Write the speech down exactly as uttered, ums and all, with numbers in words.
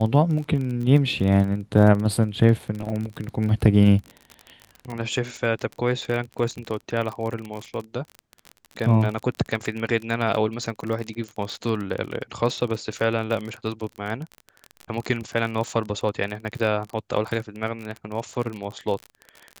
الموضوع ممكن يمشي. يعني انت مثلا شايف ان هو ممكن يكون محتاجين ايه؟ انا شايف طب كويس فعلا، كويس انت قلت لي على حوار المواصلات ده. كان اه انا كنت كان في دماغي ان انا اول مثلا كل واحد يجيب مواصلاته ال- ال- الخاصه، بس فعلا لا، مش هتظبط معانا. احنا ممكن فعلا نوفر باصات. يعني احنا كده هنحط اول حاجه في دماغنا ان احنا نوفر المواصلات.